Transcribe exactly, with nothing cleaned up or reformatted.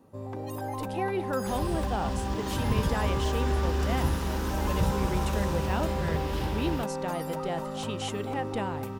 To carry her home with us, that she may die a shameful death. But if we return without her, we must die the death she should have died.